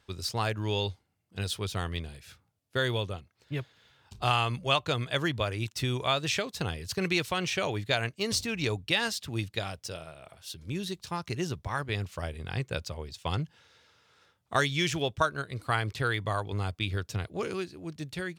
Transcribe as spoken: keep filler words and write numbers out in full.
with a slide rule and a Swiss Army knife. Very well done. Yep. Um, welcome, everybody, to uh, the show tonight. It's going to be a fun show. We've got an in-studio guest. We've got uh, some music talk. It is a bar band Friday night. That's always fun. Our usual partner in crime, Terry Barr, will not be here tonight. What, what did Terry